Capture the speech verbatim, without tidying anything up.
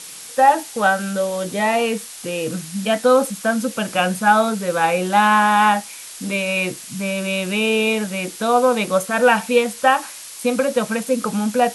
Estás cuando ya este, ya todos están súper cansados de bailar, de, de beber, de todo, de gozar la fiesta, siempre te ofrecen como un platillo